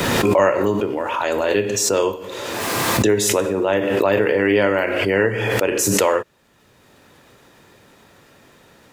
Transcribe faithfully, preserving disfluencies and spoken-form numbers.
are a little bit more highlighted. So there's like a light, lighter area around here, but it's dark.